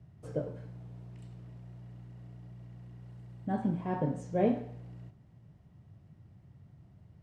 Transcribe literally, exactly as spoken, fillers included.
Stove. Nothing happens, right?